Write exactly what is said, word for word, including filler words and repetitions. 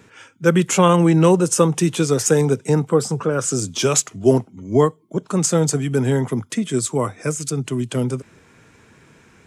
Debbie Trong, we know that some teachers are saying that in-person classes just won't work. What concerns have you been hearing from teachers who are hesitant to return to them?